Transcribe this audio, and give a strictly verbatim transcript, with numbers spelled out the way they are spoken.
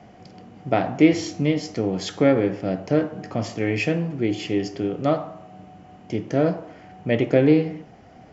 But this needs to square with a third consideration, which is to not deter medically